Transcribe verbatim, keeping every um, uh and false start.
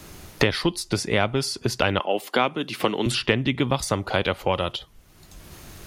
Der Schutz des Erbes ist eine Aufgabe, die von uns ständige Wachsamkeit erfordert.